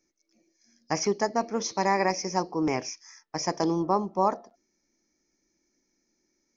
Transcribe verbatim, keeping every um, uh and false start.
La ciutat va prosperar gràcies al comerç, basat en un bon port.